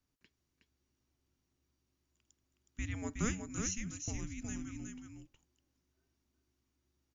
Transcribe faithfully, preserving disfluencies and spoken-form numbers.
Перемотай на семь с половиной минут.